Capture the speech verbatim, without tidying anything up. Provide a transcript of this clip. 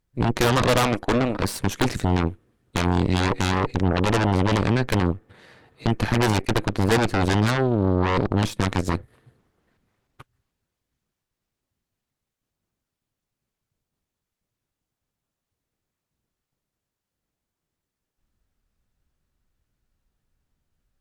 يمكن أنا أقدر أعمل كله بس مشكلتي في النوم. يعني هي هي الموضوع ده بالنسبة لي أنا كنوم. أنت حاجة زي كده كنت إزاي بتنظمها و- ومشيت معاك إزاي؟